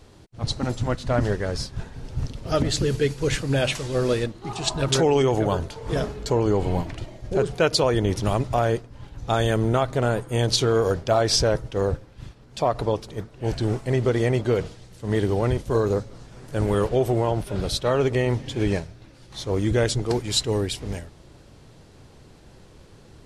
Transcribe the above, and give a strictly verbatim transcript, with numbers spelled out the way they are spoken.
Not spending too much time here, guys. Obviously a big push from Nashville early, and you just never... Totally overwhelmed. Yeah. Totally overwhelmed. That, that's all you need to know. I'm, I I am not going to answer or dissect or talk about... It won't do anybody any good for me to go any further, and we're overwhelmed from the start of the game to the end. So you guys can go with your stories from there.